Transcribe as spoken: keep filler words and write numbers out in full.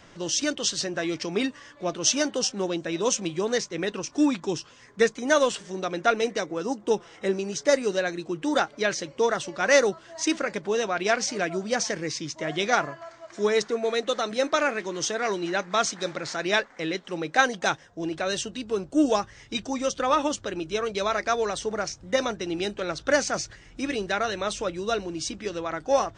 doscientos sesenta y ocho mil cuatrocientos noventa y dos millones de metros cúbicos, destinados fundamentalmente a acueducto, el Ministerio de la Agricultura y al sector azucarero, cifra que puede variar si la lluvia se resiste a llegar. Fue este un momento también para reconocer a la Unidad Básica Empresarial Electromecánica, única de su tipo en Cuba, y cuyos trabajos permitieron llevar a cabo las obras de mantenimiento en las presas y brindar además su ayuda al municipio de Baracoa,